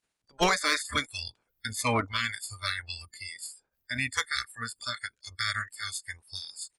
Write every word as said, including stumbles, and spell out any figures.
The boy's eyes twinkled, and so would mine at so valuable a piece, and he took out from his pocket a battered cowskin flask.